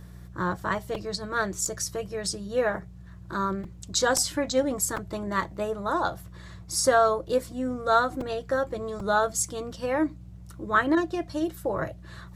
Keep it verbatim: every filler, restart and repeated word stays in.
uh, five figures a month, six figures a year, um, just for doing something that they love. So if you love makeup and you love skincare, why not get paid for it?